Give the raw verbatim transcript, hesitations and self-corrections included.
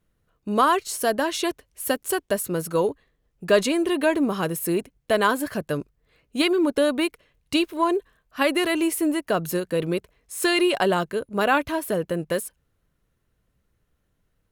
مارچ سداہ شتھ ستستھَس منٛز گوٚو گجیندر گڑھ محادٕ سۭتۍ تناضہٕ ختٕم، ییٚمہِ مُطٲبق ٹیپوہن حیدر علی سٕنٛزِ قبضہٕ کٔرمٕتۍ سٲری علاقہٕ مرہٹھا سلطنتس۔